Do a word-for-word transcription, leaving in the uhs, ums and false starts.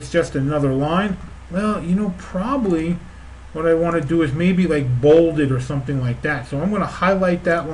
it's just another line. Well, you know, probably what I want to do is maybe like bold it or something like that. So I'm going to highlight that line.